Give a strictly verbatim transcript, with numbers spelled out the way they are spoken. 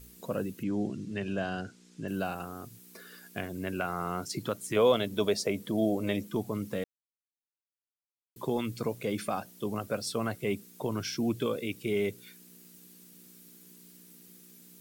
ancora di più nel, nella, eh, nella situazione dove sei tu, nel tuo contesto, incontro che hai fatto, una persona che hai conosciuto e che